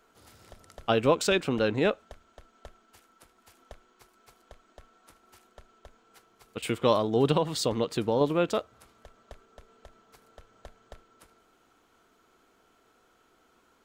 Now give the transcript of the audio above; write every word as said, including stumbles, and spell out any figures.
hydroxide from down here. Which we've got a load of, so I'm not too bothered about it.